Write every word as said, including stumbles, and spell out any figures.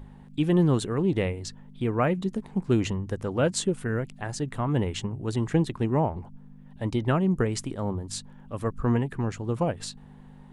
Even in those early days, he arrived at the conclusion that the lead sulfuric acid combination was intrinsically wrong, and did not embrace the elements of a permanent commercial device.